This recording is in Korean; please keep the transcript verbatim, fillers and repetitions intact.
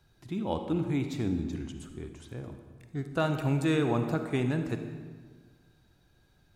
들이 어떤 회의체였는지를 좀 소개해 주세요. 일단 경제 원탁회의는 대...